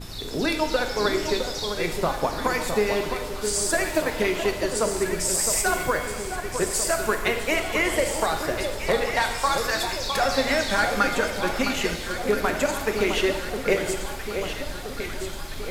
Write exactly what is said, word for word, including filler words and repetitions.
Legal declaration based off what Christ did. Sanctification is something separate. It's separate, and it is a process. And that process doesn't impact my justification, because my justification is